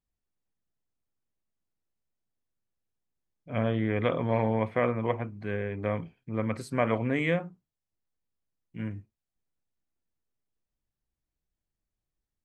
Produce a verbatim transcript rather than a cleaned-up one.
أي لا، ما هو فعلا الواحد آه، لم- لما تسمع الأغنية. مم.